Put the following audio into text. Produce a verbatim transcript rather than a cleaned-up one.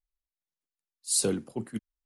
Seul procureur